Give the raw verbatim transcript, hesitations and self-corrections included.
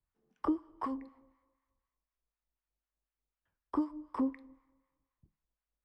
Coucou. Coucou.